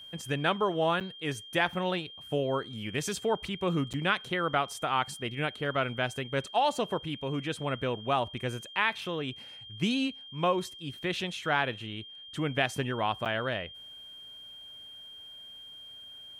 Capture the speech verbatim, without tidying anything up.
The number one is definitely for you. This is for people who do not care about stocks. They do not care about investing, but it's also for people who just want to build wealth because it's actually the most efficient strategy to invest in your Roth I R A.